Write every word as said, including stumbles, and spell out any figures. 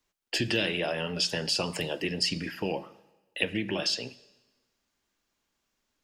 Today I understand something I didn't see before. Every blessing